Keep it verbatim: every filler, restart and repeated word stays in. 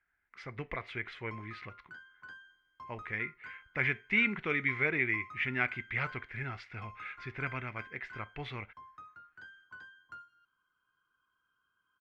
sa dopracuje k svojmu výsledku. OK. Takže tým, ktorí by verili, že nejaký piatok trinásteho si treba dávať extra pozor,